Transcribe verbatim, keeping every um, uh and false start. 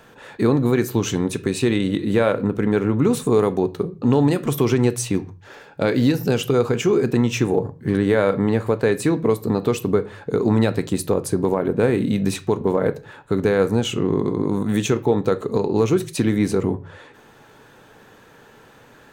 И он говорит, слушай, ну типа из серии я, например, люблю свою работу, но у меня просто уже нет сил. Единственное, что я хочу, это ничего. Или я, мне хватает сил просто на то, чтобы... У меня такие ситуации бывали, да, и до сих пор бывает, когда я, знаешь, вечерком так ложусь к телевизору,